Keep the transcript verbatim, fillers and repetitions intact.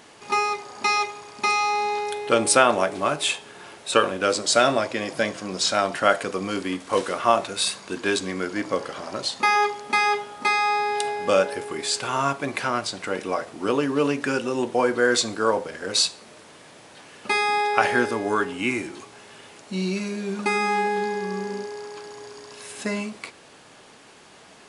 Doesn't sound like much. Certainly doesn't sound like anything from the soundtrack of the movie Pocahontas, the Disney movie Pocahontas. But if we stop and concentrate like really, really good little boy bears and girl bears, I hear the word you. You think